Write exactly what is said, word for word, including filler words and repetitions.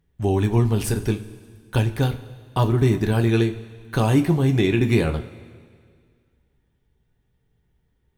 Volleyball മത്സരത്തിൽ കളിക്കാർ അവരുടെ എതിരാളികളെ കായികമായി നേരിടുകയാണ്.